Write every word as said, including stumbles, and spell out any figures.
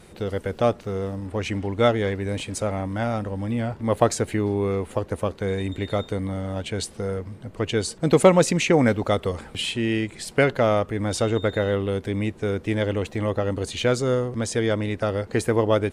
repetat, am fost și în Bulgaria, evident și în țara mea, în România. Mă fac să fiu foarte, foarte implicat în acest proces. Într-un fel mă simt și eu un educator și sper ca prin mesajul pe care îl trimit tinerilor și tinerilor care îmbrățișează meseria militară, că este vorba de